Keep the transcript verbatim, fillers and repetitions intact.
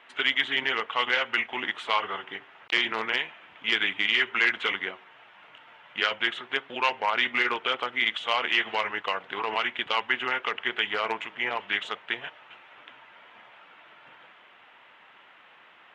इस तरीके से इन्हें रखा गया बिल्कुल इकसार करके। ये इन्होंने ये देखिए ये ब्लेड चल गया, ये आप देख सकते हैं पूरा बाहरी ब्लेड होता है ताकि इकसार एक बार में काट दे। और हमारी किताबें जो है कट के तैयार हो चुकी हैं, आप देख सकते हैं।